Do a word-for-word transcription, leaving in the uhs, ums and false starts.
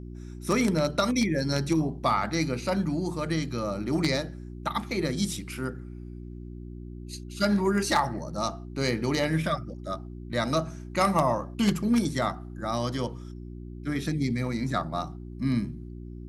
所以呢，当地人呢就把这个山竹和这个榴莲搭配着一起吃。山竹是下火的，对，榴莲是上火的，两个刚好对冲一下，然后就对身体没有影响了。嗯。